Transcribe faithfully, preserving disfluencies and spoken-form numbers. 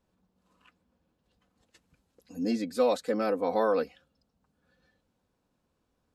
And these exhausts came out of a Harley.